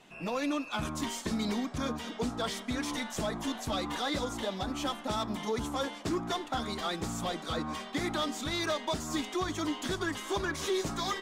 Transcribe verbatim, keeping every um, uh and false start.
neunundachtzigste Minute und das Spiel steht zwei zu zwei. Drei aus der Mannschaft haben Durchfall. Nun kommt Harry, eins, zwei, drei. Geht ans Leder, boxt sich durch und dribbelt, fummelt, schießt und...